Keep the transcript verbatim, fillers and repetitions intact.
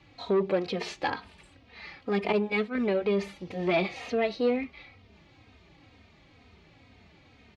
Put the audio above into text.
a whole bunch of stuff. Like, I never noticed this right here.